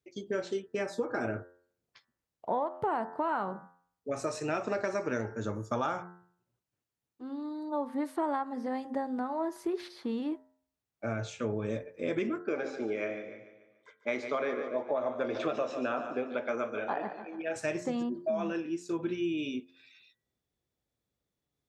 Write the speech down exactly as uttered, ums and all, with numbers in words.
aqui que eu achei que é a sua cara. Opa, qual? O Assassinato na Casa Branca, já ouviu falar? Hum, ouvi falar, mas eu ainda não assisti. Ah, show. É, é bem bacana, assim. É, é a história, ocorre, obviamente, um assassinato dentro da Casa Branca. Ah, e a série sim. se desenrola ali sobre